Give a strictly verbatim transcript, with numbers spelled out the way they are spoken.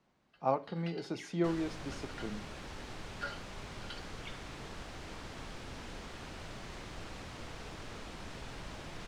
Alchemy is a serious discipline.